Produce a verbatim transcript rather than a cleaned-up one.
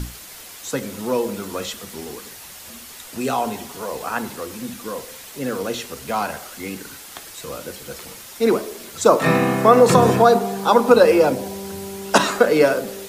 so they can grow in the relationship with the Lord. We all need to grow. I need to grow. You need to grow in a relationship with God, our Creator. So uh, that's what that's for. Anyway, so fun little song to play. I'm gonna put a um, a, a